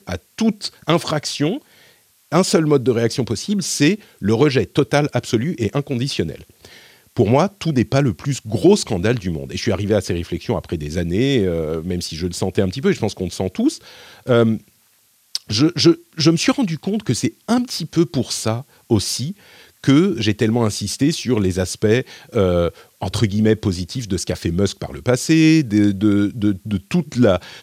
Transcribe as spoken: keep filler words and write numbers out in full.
à toute infraction, un seul mode de réaction possible, c'est le rejet total, absolu et inconditionnel. Pour moi, tout n'est pas le plus gros scandale du monde. Et je suis arrivé à ces réflexions après des années, euh, même si je le sentais un petit peu, et je pense qu'on le sent tous. Euh, je, je, je me suis rendu compte que c'est un petit peu pour ça aussi que j'ai tellement insisté sur les aspects, euh, entre guillemets, positifs de ce qu'a fait Musk par le passé, de, de, de, de toute la,